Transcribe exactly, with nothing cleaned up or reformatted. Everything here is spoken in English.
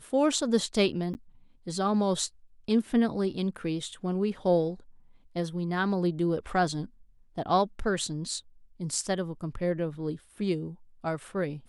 force of the statement is almost infinitely increased when we hold, as we nominally do at present, that all persons, instead of a comparatively few, are free.